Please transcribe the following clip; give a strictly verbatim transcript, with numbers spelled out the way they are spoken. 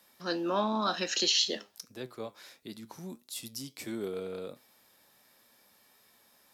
environnement, à réfléchir. D'accord. Et du coup, tu dis que, heu